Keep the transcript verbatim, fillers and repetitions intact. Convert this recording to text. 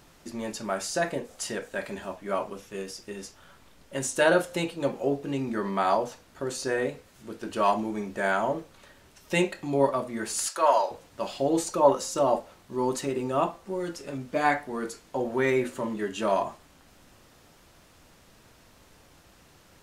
leads me into my second tip that can help you out with this is, instead of thinking of opening your mouth per se with the jaw moving down, think more of your skull, the whole skull itself rotating upwards and backwards away from your jaw.